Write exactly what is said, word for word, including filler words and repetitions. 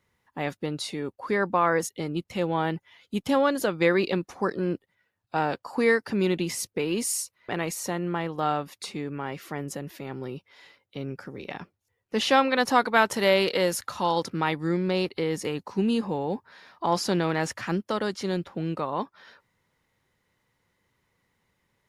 I have been to queer bars in Itaewon. Itaewon is a very important uh, queer community space, and I send my love to my friends and family in Korea. The show I'm going to talk about today is called My Roommate is a Gumiho, also known as 간 떨어지는 동거.